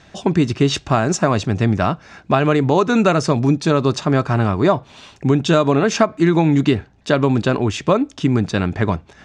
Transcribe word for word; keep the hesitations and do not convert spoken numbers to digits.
홈페이지 게시판 사용하시면 됩니다. 말머리 뭐든 달아서 문자라도 참여 가능하고요. 문자 번호는 샵 일공육일, 짧은 문자는 오십 원, 긴 문자는 백 원.